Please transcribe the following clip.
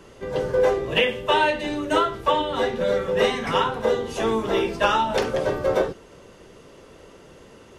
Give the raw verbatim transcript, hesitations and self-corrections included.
But if I do not find her, then I will surely die.